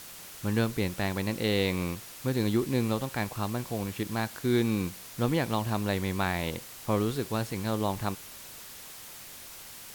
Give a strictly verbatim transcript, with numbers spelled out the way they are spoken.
มันเริ่มเปลี่ยนแปลงไปนั่นเองเมื่อถึงอายุหนึ่งเราต้องการความมั่นคงในชีวิตมากขึ้นเราไม่อยากลองทำอะไรใหม่ๆเพราะรู้สึกว่าสิ่งที่เราลองทำ